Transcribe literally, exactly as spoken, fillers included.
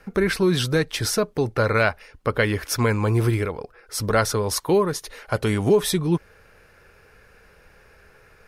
Пришлось ждать часа полтора, пока яхтсмен маневрировал, сбрасывал скорость, а то и вовсе глубоко.